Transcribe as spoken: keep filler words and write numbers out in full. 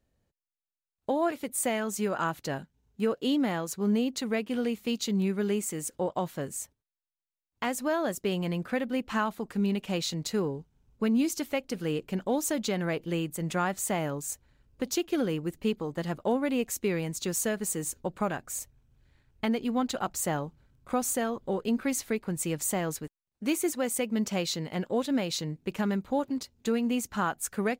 Or if it's sales you're after, your emails will need to regularly feature new releases or offers. As well as being an incredibly powerful communication tool, when used effectively it can also generate leads and drive sales, particularly with people that have already experienced your services or products, and that you want to upsell, cross-sell or increase frequency of sales with. This is where segmentation and automation become important. Doing these parts correctly